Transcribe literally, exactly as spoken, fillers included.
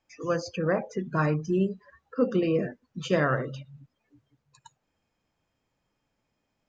It was directed by D. Puglia Gerard.